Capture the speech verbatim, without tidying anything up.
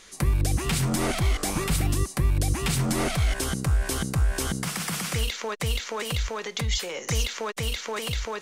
Beat for beat for beat for the douches. Beat for beat for beat for